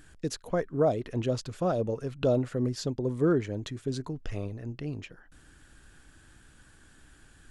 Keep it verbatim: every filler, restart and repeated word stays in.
It's quite right and justifiable if done from a simple aversion to physical pain and danger.